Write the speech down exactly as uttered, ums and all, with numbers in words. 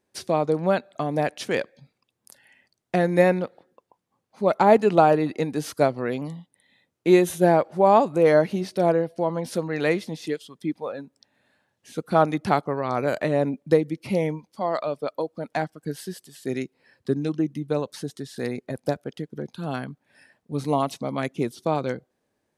his father went on that trip. And then what I delighted in discovering is that while there, he started forming some relationships with people in Sekondi Takoradi, and they became part of the Oakland Africa Sister City, the newly developed Sister City at that particular time, was launched by my kid's father.